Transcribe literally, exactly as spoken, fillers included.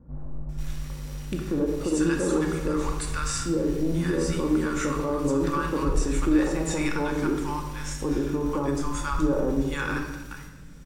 Zuletzt vor dem Hintergrund, dass hier sieben Jahr schon neunzehnhundertdreiundneunzig von der S E C anerkannt worden ist und insofern hier ein